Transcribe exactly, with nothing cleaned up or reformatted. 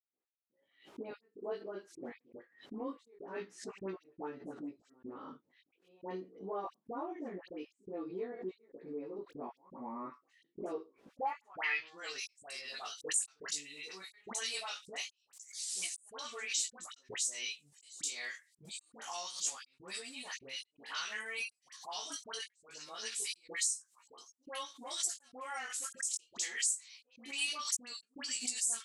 You know, let, let's most I'd certainly find something for my mom. And while flowers are nice, you know, year after year, it can be a little bit off. So that's why I'm really excited about this opportunity that we're telling you about today. In celebration of Mother's Day this year, you can all join Women United in honoring all the mothers for the mother figures. You know, most of them were our first teachers, and be able to really do some